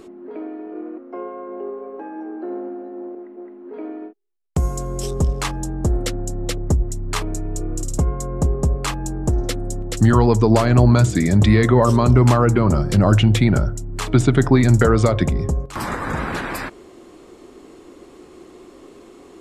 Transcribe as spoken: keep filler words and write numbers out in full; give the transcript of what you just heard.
Mural of the Lionel Messi and Diego Armando Maradona in Argentina, specifically in Berazategui.